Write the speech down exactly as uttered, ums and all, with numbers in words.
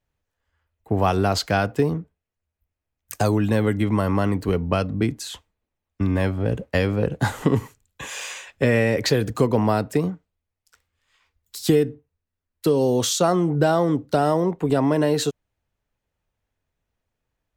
Κουβαλάς κάτι. I will never give my money to a bad bitch. Never, ever. ε, εξαιρετικό κομμάτι. Και το Sundown Town, που για μένα ίσως